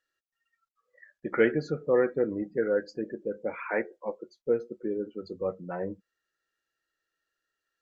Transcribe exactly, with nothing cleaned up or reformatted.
The greatest authority on meteorites stated that the height of its first appearance was about nine